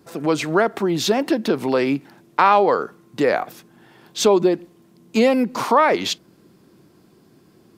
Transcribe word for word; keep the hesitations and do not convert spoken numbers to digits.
was representatively our death, so that in Christ